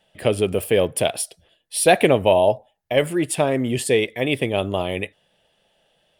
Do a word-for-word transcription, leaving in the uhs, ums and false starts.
because of the failed test. Second of all, every time you say anything online,